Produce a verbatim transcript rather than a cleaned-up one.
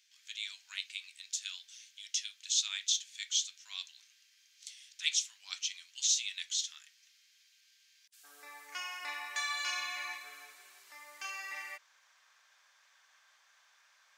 video ranking until YouTube decides to fix the problem. Thanks for watching, and we'll see you next time.